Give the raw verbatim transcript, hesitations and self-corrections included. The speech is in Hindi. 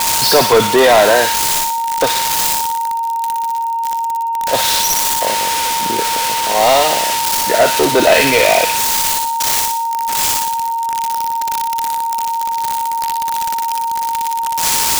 इसका बर्थडे आ रहा है। हाँ यार तो बुलाएंगे यार।